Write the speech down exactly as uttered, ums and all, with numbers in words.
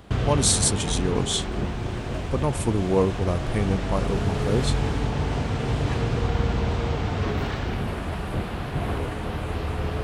Modesty such as yours, but not for the world without payment by open place.